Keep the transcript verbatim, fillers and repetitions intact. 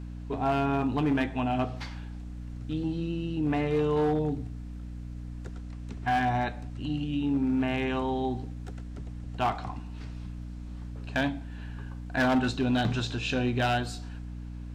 Um, let me make one up. Email at email dot com. Okay, and I'm just doing that just to show you guys.